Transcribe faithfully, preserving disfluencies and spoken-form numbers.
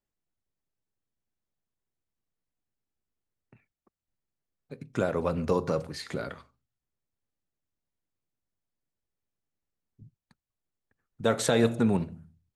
Claro, bandota, pues claro. Dark Side of the Moon.